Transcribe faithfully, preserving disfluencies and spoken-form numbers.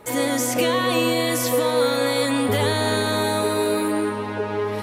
The sky is falling.